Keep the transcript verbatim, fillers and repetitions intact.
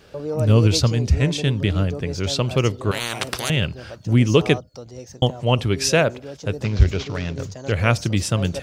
No, there's some intention behind things. There's some sort of grand plan. We look at, don't want to accept that things are just random. There has to be some intention.